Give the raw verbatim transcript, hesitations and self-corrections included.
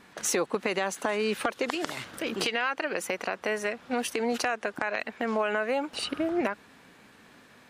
se ocupe de asta e foarte bine. Păi, cineva trebuie să-i trateze. Nu știm niciodată care ne îmbolnăvim și dacă